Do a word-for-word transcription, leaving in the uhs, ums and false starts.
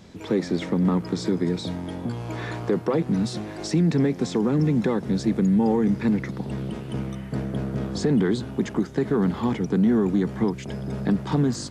places from Mount Vesuvius. Their brightness seemed to make the surrounding darkness even more impenetrable. Cinders, which grew thicker and hotter the nearer we approached, and pumice